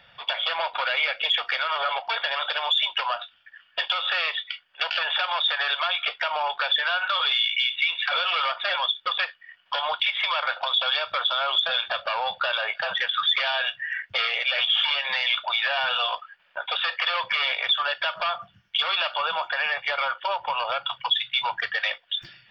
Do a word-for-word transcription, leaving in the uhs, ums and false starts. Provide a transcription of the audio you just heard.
contagiamos por ahí a aquellos que no nos damos cuenta, que no tenemos síntomas. Entonces no pensamos en el mal que estamos ocasionando y, y sin saberlo lo hacemos. Entonces, con muchísima responsabilidad personal, usar el tapaboca, la distancia social, eh, la higiene, el cuidado. Entonces creo que es una etapa que hoy la podemos tener en Tierra del Fuego por los datos positivos que tenemos.